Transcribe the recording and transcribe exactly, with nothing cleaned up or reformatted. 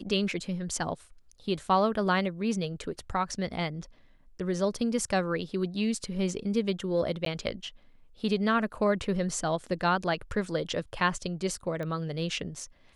danger to himself. He had followed a line of reasoning to its proximate end. The resulting discovery he would use to his individual advantage. He did not accord to himself the godlike privilege of casting discord among the nations.